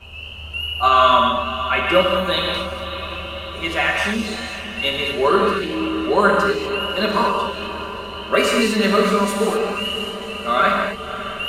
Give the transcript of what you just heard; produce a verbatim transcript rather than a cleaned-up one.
Um, I don't think his actions and his words warranted an apology. Racing is an emotional sport, alright?